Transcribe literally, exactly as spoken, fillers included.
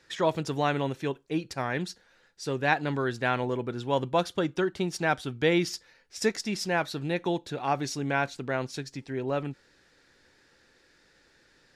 extra offensive linemen on the field eight times, so that number is down a little bit as well. The Bucs played thirteen snaps of base, sixty snaps of nickel to obviously match the Browns' sixty-three eleven.